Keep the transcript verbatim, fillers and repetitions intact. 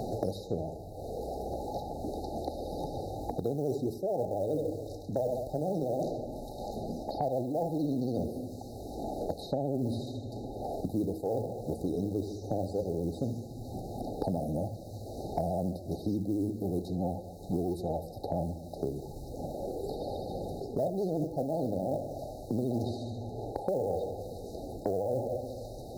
restaurant. I don't know if you thought about it, but Pomona had a lovely name. It sounds beautiful with the English transliteration, Pomona, and the Hebrew original rolls off the tongue too. That name Pomona means pearl, or